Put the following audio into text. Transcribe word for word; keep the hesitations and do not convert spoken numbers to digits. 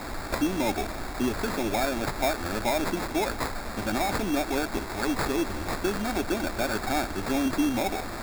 T-Mobile, the official wireless partner of Odyssey Sports. With an awesome network of great savings, there's never been a better time to join T-Mobile.